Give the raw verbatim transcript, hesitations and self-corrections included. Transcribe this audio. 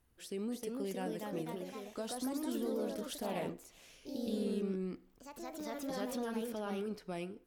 Gostei muito Gostei da qualidade da comida. comida. Gosto, Gosto muito dos valores do restaurante. E, e já, já, já, já tinha ouvido falar muito bem.